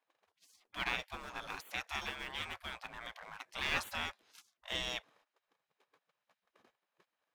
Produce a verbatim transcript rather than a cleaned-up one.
por ahí como de las siete de la mañana cuando tenía mi primer clase. Eh,